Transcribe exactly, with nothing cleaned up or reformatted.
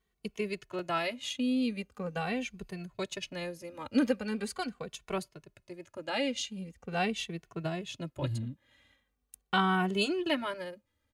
І ти відкладаєш її, відкладаєш, бо ти не хочеш нею займатися. Ну, типу, не обов'язково не хочеш, просто типу, ти відкладаєш її, відкладаєш і відкладаєш на потім. Угу. А лінь для мене